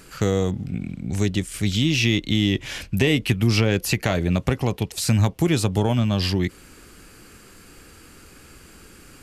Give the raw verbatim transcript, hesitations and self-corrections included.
видів їжі, і деякі дуже цікаві. Наприклад, от в Сингапурі заборонена жуйка.